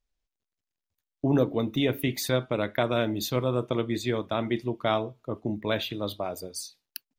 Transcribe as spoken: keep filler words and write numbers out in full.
Una quantia fixa per a cada emissora de televisió d'àmbit local que compleixi les bases.